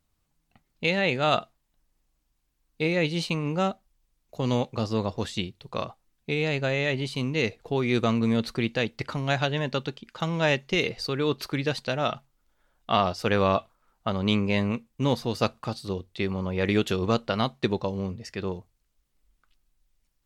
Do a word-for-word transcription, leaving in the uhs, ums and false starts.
エーアイ が、エーアイ 自身がこの画像が欲しいとか、エーアイ が エーアイ 自身でこういう番組を作りたいって考え始めたとき、考えてそれを作り出したら、ああ、それはあの人間の創作活動っていうものをやる余地を奪ったなって僕は思うんですけど、